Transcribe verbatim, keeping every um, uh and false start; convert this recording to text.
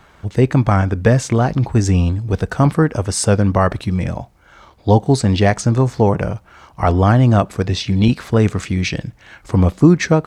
They combine the best Latin cuisine with the comfort of a Southern barbecue meal. Locals in Jacksonville, Florida, are lining up for this unique flavor fusion, from a food truck